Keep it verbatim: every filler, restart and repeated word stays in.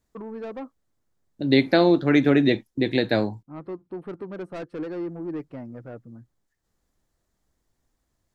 Movie ज्यादा। देखता हूँ, थोड़ी थोड़ी देख देख लेता हूँ। हाँ तो तू फिर तू मेरे साथ चलेगा, ये मूवी देख के आएंगे साथ में।